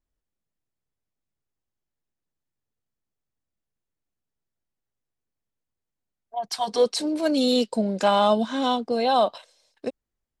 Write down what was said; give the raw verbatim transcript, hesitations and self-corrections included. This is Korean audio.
어 저도 충분히 공감하고요.